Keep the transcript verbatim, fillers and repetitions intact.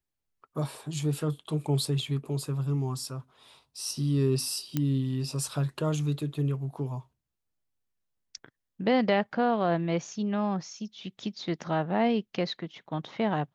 Ah, je vais faire de ton conseil, je vais penser vraiment à ça. Si, euh, si ça sera le cas, je vais te tenir au courant. Ben d'accord, euh, mais sinon, si tu quittes ce travail, qu'est-ce que tu comptes faire après?